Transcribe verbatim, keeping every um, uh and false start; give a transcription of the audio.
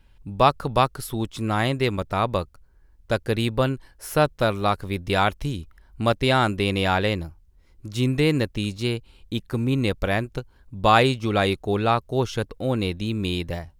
बक्ख-बक्ख सूचनाएं दे मताबक, तकरीबन सत्तर लक्ख विद्यार्थी मतेहान देने आह्‌ले न, जिं'दे नतीजे इक म्हीने परैंत्त बाई जुलाई कोला घोशत होने दी मेद ऐ।